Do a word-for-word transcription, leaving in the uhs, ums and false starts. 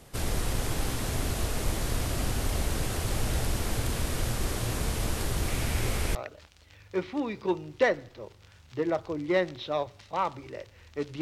E fui contento dell'accoglienza affabile e di